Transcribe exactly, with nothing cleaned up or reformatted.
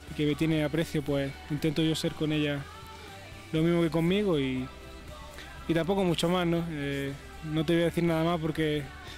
y que me tiene aprecio, pues intento yo ser con ella lo mismo que conmigo y, y tampoco mucho más, ¿no? Eh, no te voy a decir nada más porque